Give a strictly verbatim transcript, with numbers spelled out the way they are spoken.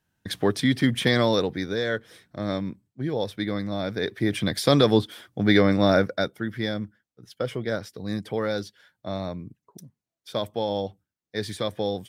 Sports YouTube channel. It'll be there. Um, we will also be going live at P H N X Sun Devils. We'll be going live at three p.m. with a special guest, Alina Torres, um, cool. softball, A S U softball